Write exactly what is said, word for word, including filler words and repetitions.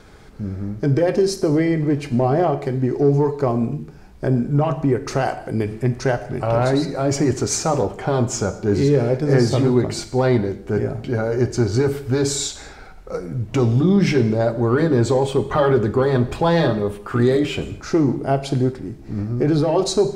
Mm-hmm. And that is the way in which Maya can be overcome and not be a trap, an entrapment. I, I say it's a subtle concept as, yeah, it is as you concept. explain it, that yeah. uh, it's as if this uh, delusion that we're in is also part of the grand plan of creation. True, absolutely. Mm-hmm. It is also